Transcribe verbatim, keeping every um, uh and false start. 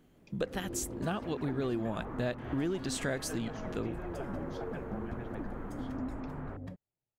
But that's not what we really want. That really distracts the, the